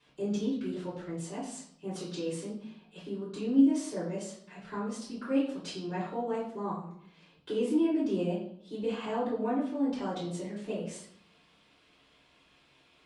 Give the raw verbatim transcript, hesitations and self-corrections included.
Indeed, beautiful princess, answered Jason. If you will do me this service, I promise to be grateful to you my whole life long. Gazing at Medea, he beheld a wonderful intelligence in her face.